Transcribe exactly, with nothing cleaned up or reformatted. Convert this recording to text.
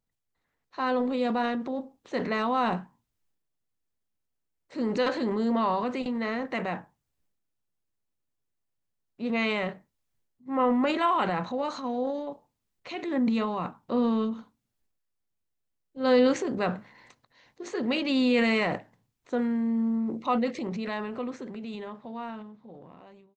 พาโรงพยาบาลปุ๊บเสร็จแล้วอ่ะถึงจะถึงมือหมอก็จริงนะแต่แบบยังไงอ่ะมันไม่รอดอ่ะเพราะว่าเขาแค่เดือนเดียวอ่ะเออเลยรู้สึกแบบรู้สึกไม่ดีเลยอ่ะจนพอนึกถึงทีไรมันก็รู้สึกไม่ดีเนาะเพราะว่าโหอายุ